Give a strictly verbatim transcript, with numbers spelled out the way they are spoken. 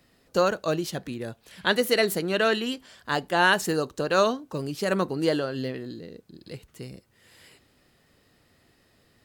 Doctor Oli Shapiro. Antes era el señor Oli, acá se doctoró con Guillermo, que un día lo... Le, le, le, este...